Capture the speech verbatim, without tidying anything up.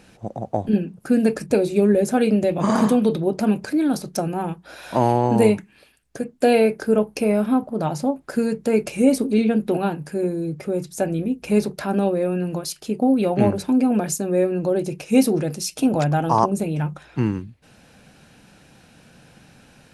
어, 어, 응. 근데 그때가 이제 열네 살인데 막 그 어. 정도도 못하면 큰일 났었잖아. 근데 어, 그때 그렇게 하고 나서 그때 계속 일 년 동안 그 교회 집사님이 계속 단어 외우는 거 시키고 영어로 음. 성경 말씀 외우는 거를 이제 계속 우리한테 시킨 거야. 나랑 아, 동생이랑. 음.